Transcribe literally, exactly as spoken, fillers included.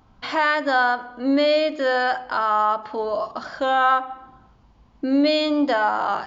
had made up her mind